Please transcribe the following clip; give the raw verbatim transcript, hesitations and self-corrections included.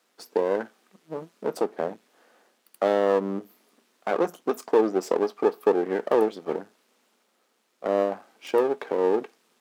It's there. Well, that's okay. Um, all right, let's let's close this up. Let's put a footer here. Oh, there's a footer. Uh, show the code.